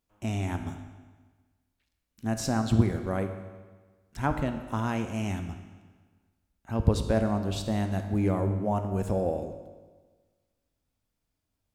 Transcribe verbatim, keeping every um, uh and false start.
am. That sounds weird, right? How can I am help us better understand that we are one with all?